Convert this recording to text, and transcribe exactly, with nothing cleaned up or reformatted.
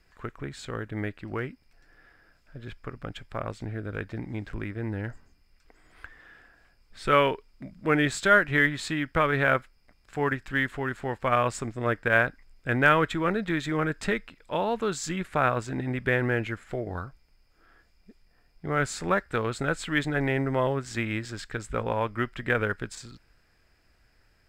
quickly. Sorry to make you wait. I just put a bunch of files in here that I didn't mean to leave in there. So when you start here, you see you probably have forty-three, forty-four files, something like that. And now what you want to do is you want to take all those Z files in Indie Band Manager four. You want to select those, and that's the reason I named them all with Z's, is because they'll all group together if it's